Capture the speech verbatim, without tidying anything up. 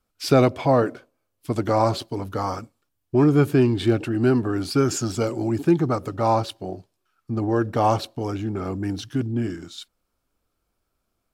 set apart for the gospel of God. One of the things you have to remember is this, is that when we think about the gospel, and the word gospel, as you know, means good news.